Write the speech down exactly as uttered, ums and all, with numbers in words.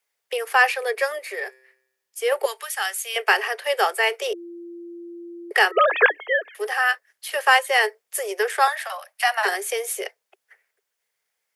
并发生了争执，结果不小心把他推倒在地。赶扶他，却发现自己的双手沾满了鲜血。